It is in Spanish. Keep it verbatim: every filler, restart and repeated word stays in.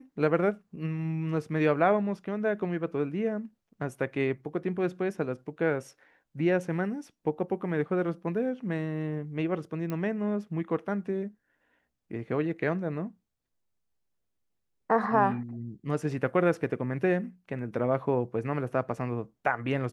la verdad, mm, nos medio hablábamos, qué onda, cómo iba todo el día, hasta que poco tiempo después, a las pocas días, semanas, poco a poco me dejó de responder, me, me iba respondiendo menos, muy cortante, y dije, oye, ¿qué onda, no? Ajá. Y no sé si te acuerdas que te comenté que en el trabajo pues no me la estaba pasando tan bien los